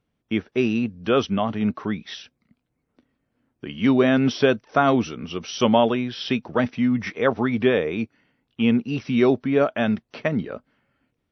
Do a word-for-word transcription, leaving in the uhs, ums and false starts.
if aid does not increase. The U N said thousands of Somalis seek refuge every day in Ethiopia and Kenya,